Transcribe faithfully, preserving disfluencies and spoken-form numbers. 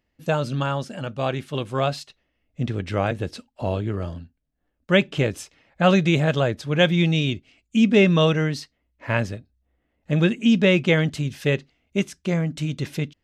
thousand miles and a body full of rust into a drive that's all your own. Brake kits, L E D headlights, whatever you need, eBay Motors has it. And with eBay Guaranteed Fit, it's guaranteed to fit